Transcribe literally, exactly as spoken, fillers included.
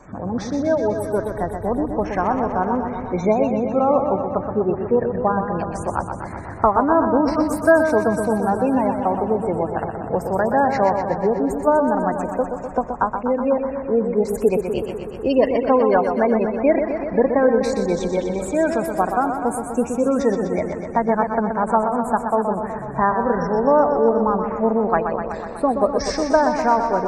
Оның ішінде отыз төрт кәсіпорын қоршаған ортаның жай-күйі туралы ұлттық деректер банкіне қосылған. Қалғаны бұл жұмысты жылдың соңына дейін аяқтауды көздеп отыр. Осы орайда жауапты ведомство нормативтік құқықтық актілерге өзгеріс керек дейді. Егер экологиялық мәліметтер бір тәулік ішінде жіберілмесе, жоспардан тыс тексеру жүргізіледі. Табиғаттың тазалығын сақтаудың тағы бір жолы орман қорғау. Соңғы үш жылда жалпы